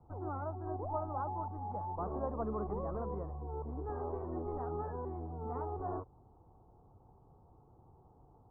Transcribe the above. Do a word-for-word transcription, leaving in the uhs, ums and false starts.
ബസ്സുകാർ പണി മുടക്കില്ല, ഞങ്ങൾ എന്ത് ചെയ്യാൻ?